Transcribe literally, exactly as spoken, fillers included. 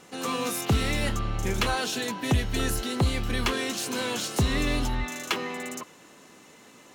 куски, и в нашей переписке непривычно штиль.